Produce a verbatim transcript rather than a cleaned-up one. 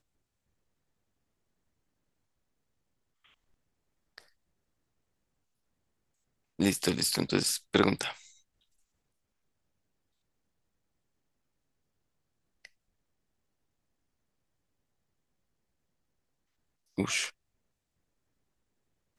Listo, listo. Entonces, pregunta. Ush.